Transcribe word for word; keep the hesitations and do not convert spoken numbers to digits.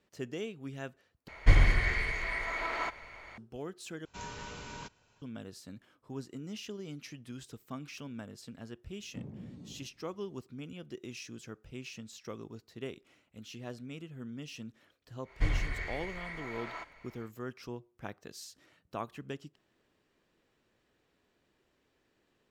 Today we have board certified medicine who was initially introduced to functional medicine as a patient. She struggled with many of the issues her patients struggle with today, and she has made it her mission to help patients all around the world with her virtual practice. Doctor Becky